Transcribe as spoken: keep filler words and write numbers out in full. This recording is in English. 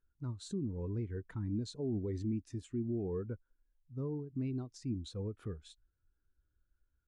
Now, sooner or later, kindness always meets its reward, though it may not seem so at first.